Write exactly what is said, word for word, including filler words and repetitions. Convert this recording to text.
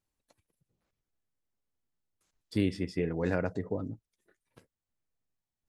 Sí, sí, sí, el Wells ahora estoy jugando.